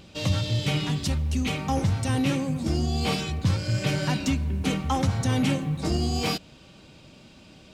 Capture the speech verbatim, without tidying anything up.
I check you out and you, I dig you out and you.